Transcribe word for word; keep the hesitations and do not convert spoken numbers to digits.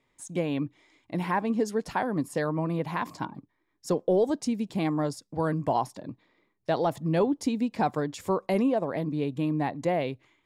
game and having his retirement ceremony at halftime. So all the T V cameras were in Boston. That left no T V coverage for any other N B A game that day.